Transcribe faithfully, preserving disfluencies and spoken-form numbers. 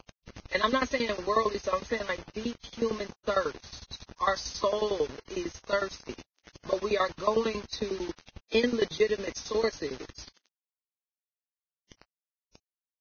And I'm not saying worldly, so I'm saying like deep human thirst. Our soul is thirsty, but we are going to illegitimate sources